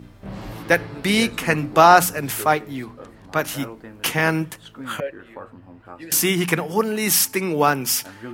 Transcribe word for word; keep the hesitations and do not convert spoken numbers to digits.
That bee can buzz and fight you, but he can't hurt you. You see, he can only sting once.